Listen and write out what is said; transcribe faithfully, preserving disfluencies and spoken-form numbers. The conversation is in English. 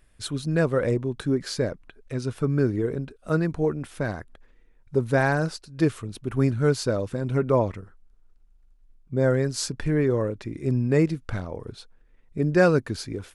was never able to accept as a familiar and unimportant fact the vast difference between herself and her daughter. Marian's superiority in native powers, in delicacy of